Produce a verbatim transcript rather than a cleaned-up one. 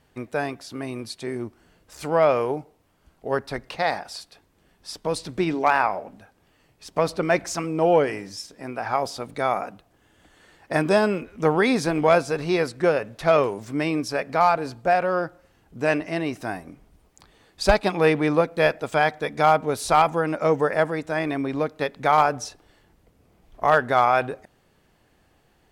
Thanks means to throw or to cast. It's supposed to be loud. You're supposed to make some noise in the house of God. And then the reason was that he is good. Tov means that God is better than anything. Secondly, we looked at the fact that God was sovereign over everything, and we looked at God's, our God,